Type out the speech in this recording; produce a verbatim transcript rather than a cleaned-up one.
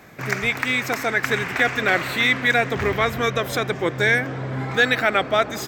Τη νίκη ήσασταν εξαιρετικοί από την αρχή, πήρα το προβάδισμα, δεν το αφήσατε ποτέ, δεν είχα αναπάτηση.